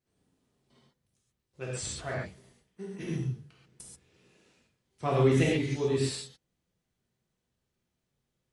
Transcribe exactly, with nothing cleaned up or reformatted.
Let's pray. Father, we thank you for this